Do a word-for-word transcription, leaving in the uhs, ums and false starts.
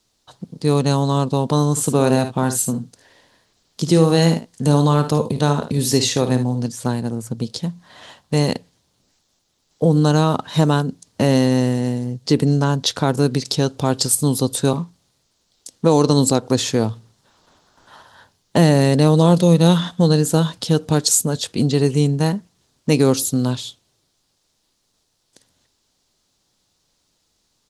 Diyor Leonardo, bana nasıl böyle yaparsın? Gidiyor ve Leonardo'yla yüzleşiyor ve Mona Lisa'yla da tabii ki. Ve onlara hemen eee, cebinden çıkardığı bir kağıt parçasını uzatıyor ve oradan uzaklaşıyor. Eee Leonardo'yla Mona Lisa kağıt parçasını açıp incelediğinde ne görsünler?